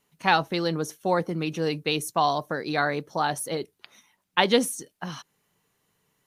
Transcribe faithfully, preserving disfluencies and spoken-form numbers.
Kyle Freeland was fourth in Major League Baseball for E R A plus. It, I just, uh,